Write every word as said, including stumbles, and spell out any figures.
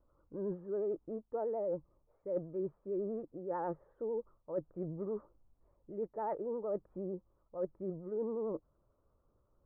Nzue itole sebesi yasu oci blu lika ingoti oci bluni